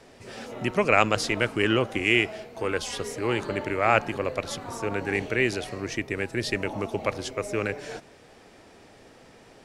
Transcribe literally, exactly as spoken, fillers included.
di programma assieme a quello che con le associazioni, con i privati, con la partecipazione delle imprese sono riusciti a mettere insieme come compartecipazione